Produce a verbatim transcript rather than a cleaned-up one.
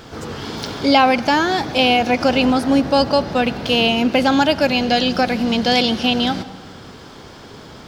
La verdad, eh, recorrimos muy poco porque empezamos recorriendo el corregimiento del Ingenio.